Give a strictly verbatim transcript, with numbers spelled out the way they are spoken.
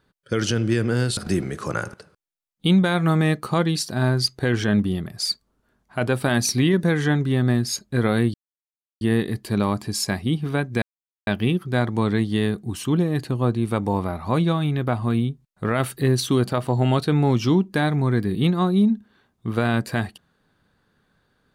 پرژن بی ام اس تقدیم می کند. این برنامه کاری است از پرژن بی ام اس. هدف اصلی پرژن بی ام اس ارائه اطلاعات صحیح و دقیق درباره اصول اعتقادی و باورهای آیین بهایی، رفع سوء تفاهمات موجود در مورد این آیین و تحقیق